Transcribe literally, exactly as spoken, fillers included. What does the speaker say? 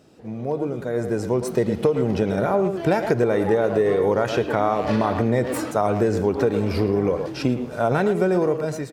Modul în care îți dezvolți teritoriul în general pleacă de la ideea de orașe ca magnet al dezvoltării în jurul lor. Și la nivel european se